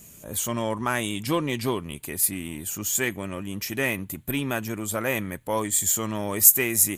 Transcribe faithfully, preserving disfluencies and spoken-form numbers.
Sono ormai giorni e giorni che si susseguono gli incidenti, prima a Gerusalemme, poi si sono estesi